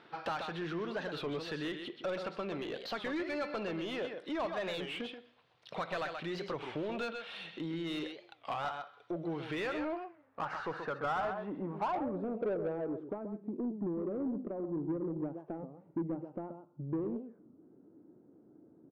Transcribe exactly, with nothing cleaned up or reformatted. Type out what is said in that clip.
taxa de juros, a redução do Selic, antes da pandemia. Só que aí veio a pandemia e, obviamente, com aquela crise profunda e a, o governo, a sociedade e vários empresários quase que implorando para o governo gastar e gastar bem,